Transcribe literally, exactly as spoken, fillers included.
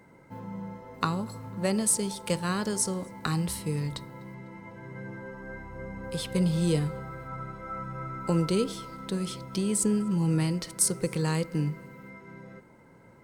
auch wenn es sich gerade so anfühlt. Ich bin hier, um dich durch diesen Moment zu begleiten.